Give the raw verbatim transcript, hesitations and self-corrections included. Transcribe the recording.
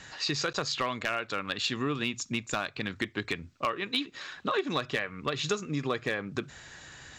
she's such a strong character, and like she really needs needs that kind of good booking, or you know, not even like um like she doesn't need like um the